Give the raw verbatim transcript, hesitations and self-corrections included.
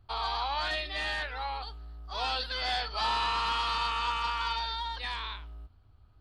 Oj, Nero, ozve